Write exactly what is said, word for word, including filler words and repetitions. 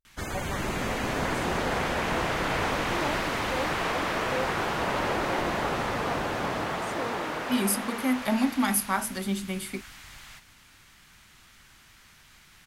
Isso, porque é muito mais fácil da gente identificar